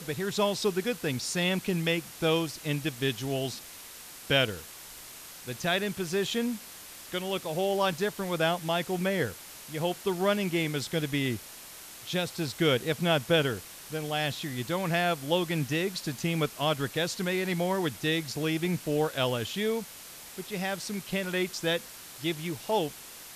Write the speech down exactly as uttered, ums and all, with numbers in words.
But here's also the good thing. Sam can make those individuals better. The tight end position is going to look a whole lot different without Michael Mayer. You hope the running game is going to be just as good, if not better, than last year. You don't have Logan Diggs to team with Audric Estime anymore, with Diggs leaving for L S U. But you have some candidates that give you hope